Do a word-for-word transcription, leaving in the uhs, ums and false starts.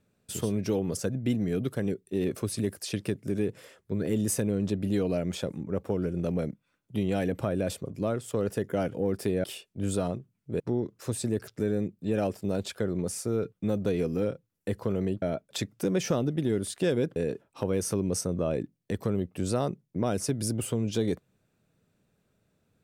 sonucu olmasaydı bilmiyorduk. Hani e, fosil yakıt şirketleri bunu elli sene önce biliyorlarmış raporlarında ama dünya ile paylaşmadılar. Sonra tekrar ortaya düzen ve bu fosil yakıtların yer altından çıkarılmasına dayalı ekonomik çıktı ve şu anda biliyoruz ki evet e, havaya salınmasına dair ekonomik düzen maalesef bizi bu sonuca getirdi.